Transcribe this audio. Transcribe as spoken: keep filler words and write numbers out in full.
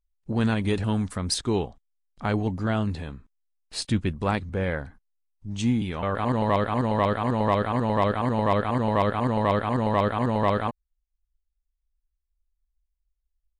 When I get home from school, I will ground him. Stupid black bear.